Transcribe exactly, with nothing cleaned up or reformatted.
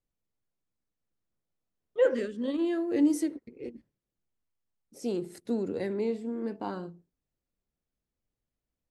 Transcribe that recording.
Meu Deus, nem eu, eu nem sei. Sim, futuro, é mesmo, epá.